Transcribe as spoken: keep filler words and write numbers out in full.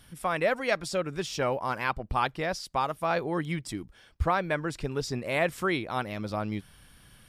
Find every episode of this show on Apple Podcasts, Spotify, or YouTube. Prime members can listen ad-free on Amazon Music.